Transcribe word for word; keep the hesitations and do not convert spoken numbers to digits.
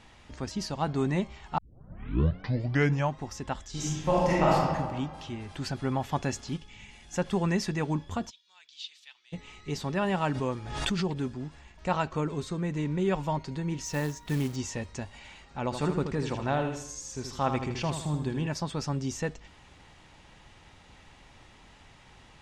cette fois-ci sera donné à tour gagnant pour cet artiste porté par son public qui est tout simplement fantastique. Sa tournée se déroule pratiquement à guichet fermé et son dernier album, Toujours debout, caracole au sommet des meilleures ventes deux mille seize deux mille dix-sept. Alors sur le podcast journal, ce sera avec une chanson de mille neuf cent soixante-dix-sept